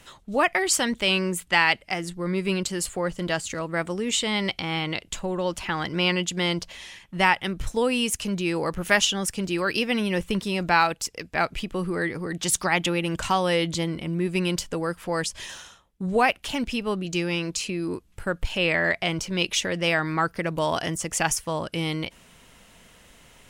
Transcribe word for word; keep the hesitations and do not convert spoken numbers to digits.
What are some things that, as we're moving into this fourth industrial revolution and total talent management, that employees can do or professionals can do, or even, you know, thinking about about people who are who are just graduating college and, and moving into the workforce, what can people be doing to prepare and to make sure they are marketable and successful in